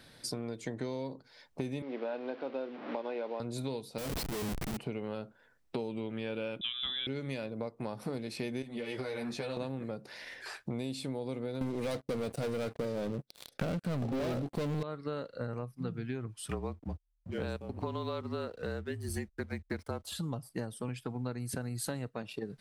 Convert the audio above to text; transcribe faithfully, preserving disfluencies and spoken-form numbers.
Kesinlikle. Çünkü o dediğim gibi her ne kadar bana yabancı da olsa benim kültürüme, doğduğum yere görüyorum yani bakma öyle şey değil yayık ayran içen adamım ben. Ne işim olur benim rockla metal rockla yani. Kankam bu, bu konularda e, lafını da bölüyorum kusura bakma. E, bu konularda e, bence zevk renkleri tartışılmaz. Yani sonuçta bunlar insanı insan yapan şeyler.